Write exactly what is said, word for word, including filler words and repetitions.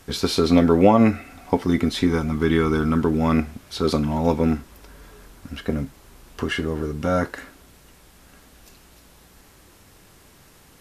It just says number one. Hopefully you can see that in the video there. Number one, it says on all of them. I'm just going to push it over the back.